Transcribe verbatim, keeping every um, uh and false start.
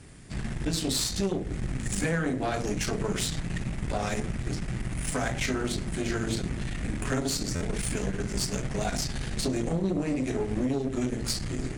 This was still very widely traversed by fractures and fissures and, and crevices that were filled with this lead glass. So the only way to get a real good ex